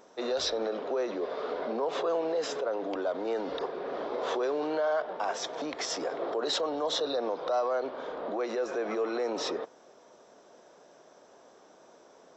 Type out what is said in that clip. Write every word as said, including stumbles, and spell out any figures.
Ellas en el cuello. No fue un estrangulamiento, fue una asfixia. Por eso no se le notaban huellas de violencia.